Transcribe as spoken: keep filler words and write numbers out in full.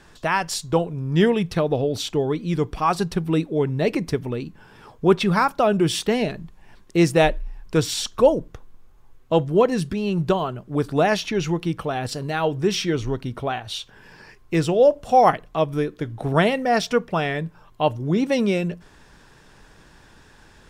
Stats don't nearly tell the whole story, either positively or negatively. What you have to understand is that the scope of what is being done with last year's rookie class and now this year's rookie class is all part of the, the grand master plan of weaving in